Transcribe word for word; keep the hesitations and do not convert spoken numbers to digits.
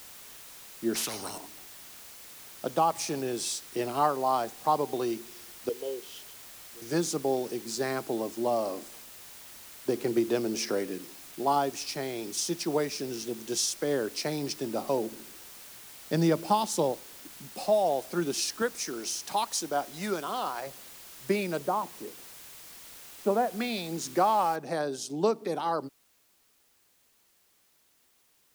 You're so wrong. Adoption is, in our life, probably the most visible example of love that can be demonstrated. Lives changed, situations of despair changed into hope. And the Apostle Paul, through the Scriptures, talks about you and I being adopted. So that means God has looked at our